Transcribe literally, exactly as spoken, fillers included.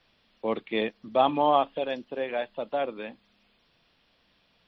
porque vamos a hacer entrega esta tarde